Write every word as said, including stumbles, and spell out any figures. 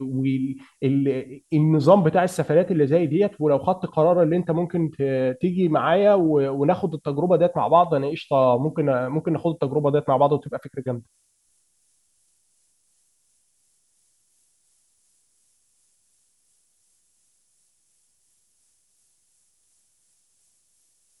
والنظام بتاع السفرات اللي زي ديت، ولو خدت قرار اللي انت ممكن ت- تيجي معايا و- وناخد التجربه ديت مع بعض، انا قشطه، ممكن ممكن ناخد التجربه ديت مع بعض وتبقى فكره جامده.